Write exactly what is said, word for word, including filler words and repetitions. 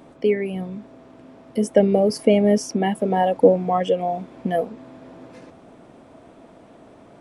theorem is the most famous mathematical marginal note.